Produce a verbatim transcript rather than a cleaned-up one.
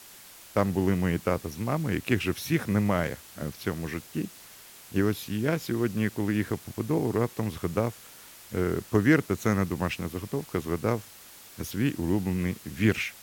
Там були мої тато з мамою, яких же всіх немає в цьому житті. І ось я сьогодні, коли їхав по Подолу, раптом згадав, повірте, це не домашня заготовка, згадав свій улюблений вірш.